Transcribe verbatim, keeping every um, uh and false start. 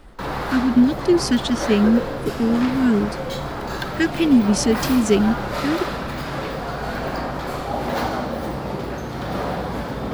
I would not do such a thing for all the world. How can you be so teasing? How